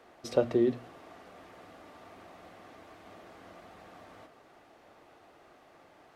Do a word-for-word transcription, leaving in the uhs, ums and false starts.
tattooed.